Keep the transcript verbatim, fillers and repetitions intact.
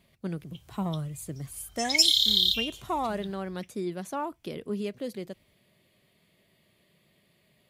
Man åker på parsemester. Mm. Man gör parnormativa saker. Och helt plötsligt att